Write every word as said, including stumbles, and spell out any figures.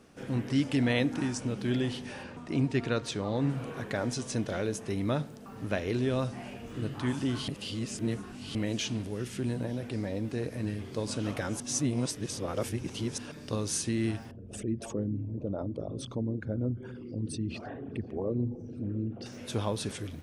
Und die gemeint ist natürlich die Integration ein ganz zentrales Thema, weil ja natürlich die Menschen wohlfühlen in einer Gemeinde, eine, dass eine ganz das war effektiv, dass sie friedvoll miteinander auskommen können und sich geborgen und zu Hause fühlen.